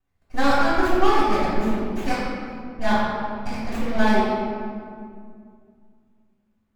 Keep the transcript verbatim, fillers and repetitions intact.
No, onko se vaikeaa kysymyksiä? Ja ehkä sillä